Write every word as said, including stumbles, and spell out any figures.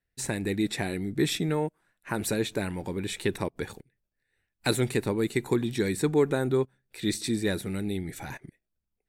صندلی چرمی بشین و همسرش در مقابلش کتاب بخونه. از اون کتابایی که کلی جایزه بردند و کریس چیزی از اونا نمیفهمه.